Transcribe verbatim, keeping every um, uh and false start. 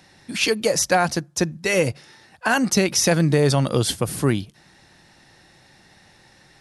You should get started today and take seven days on us for free.